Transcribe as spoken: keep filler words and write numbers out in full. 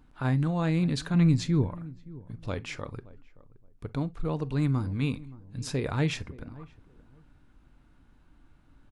"I know I ain't as cunning as you are," replied Charlotte, "but don't put all the blame on me and say I should have been.